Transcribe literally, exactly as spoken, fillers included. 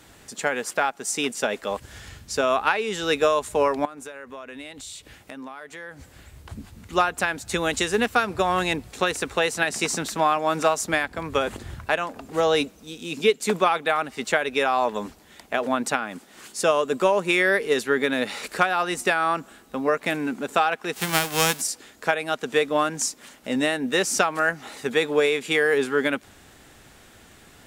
to try to stop the seed cycle. So I usually go for ones that are about an inch and larger, a lot of times two inches, and if I'm going in place to place and I see some smaller ones, I'll smack them, but I don't really, you, you get too bogged down if you try to get all of them at one time. So the goal here is we're going to cut all these down. Been working methodically through my woods, cutting out the big ones, and then this summer, the big wave here is we're going to